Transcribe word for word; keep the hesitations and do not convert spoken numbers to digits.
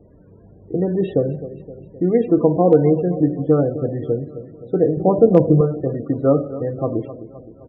In addition, we wish to compile the nation's literature and traditions so that important documents can be preserved and published.